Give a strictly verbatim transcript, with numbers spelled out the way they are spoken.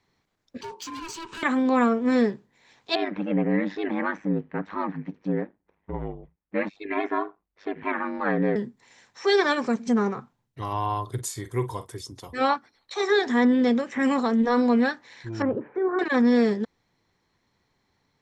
지금 실패를 한 거랑은 A는 되게 내가 열심히 해봤으니까 처음 선택지는 어. 열심히 해서 실패를 한 거에는 후회가 남을 것 같진 않아. 아, 그치. 그럴 것 같아, 진짜. 내가 최선을 다했는데도 결과가 안 나온 거면 사실 음. 이쯤 하면은